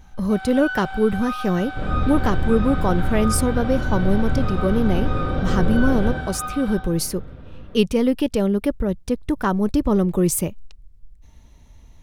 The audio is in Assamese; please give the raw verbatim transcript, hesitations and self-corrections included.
হোটেলৰ কাপোৰ ধোৱা সেৱাই মোৰ কাপোৰবোৰ কনফাৰেঞ্চৰ বাবে সময়মতে দিবনে নাই ভাবি মই অলপ অস্থিৰ হৈ পৰিছোঁ। এতিয়ালৈকে তেওঁলোকে প্ৰত্যেকটো কামতেই পলম কৰিছে।